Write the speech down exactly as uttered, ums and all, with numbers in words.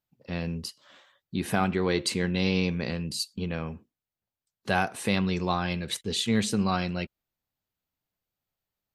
and you found your way to your name, and, you know, that family line of the Schneerson line, like